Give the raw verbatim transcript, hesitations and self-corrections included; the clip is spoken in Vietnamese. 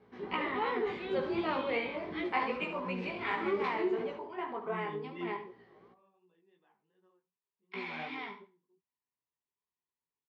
À, giống như là Huế à, Hiếu đi một mình ấy hả? Hay là giống như cũng là một Đi đoàn nhưng đi mà có mấy người bạn nữa thôi. Nhưng mà một À,